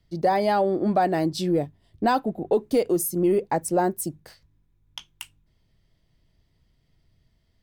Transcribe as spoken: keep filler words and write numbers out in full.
ọdịda anyanwụ mba Naịjirịa n'akụkụ oke osimiri Atlantic.